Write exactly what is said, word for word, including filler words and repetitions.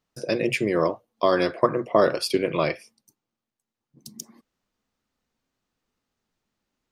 and intramural are an important part of student life.